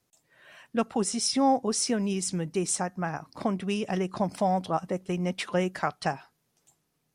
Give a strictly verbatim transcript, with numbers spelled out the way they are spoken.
L'opposition au sionisme des Satmars conduit à les confondre avec les Neturei Kharta.